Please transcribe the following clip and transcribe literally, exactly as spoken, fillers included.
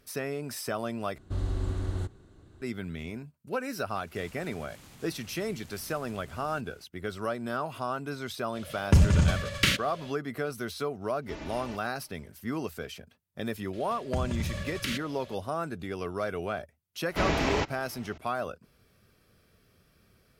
saying, selling like even mean? What is a hotcake anyway? They should change it to selling like Hondas, because right now Hondas are selling faster than ever. Probably because they're so rugged, long-lasting, and fuel-efficient. And if you want one, you should get to your local Honda dealer right away. Check out the eight-passenger Pilot.